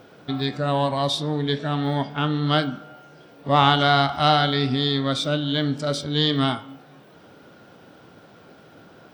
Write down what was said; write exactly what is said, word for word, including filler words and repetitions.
عبدك ورسولك محمد وعلى آله وسلم تسليما.